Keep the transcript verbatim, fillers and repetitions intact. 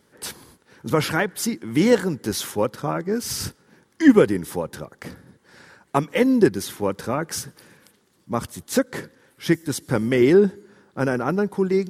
Und zwar schreibt sie während des Vortrages über den Vortrag. Am Ende des Vortrags macht sie zück, schickt es per Mail an einen anderen Kollegen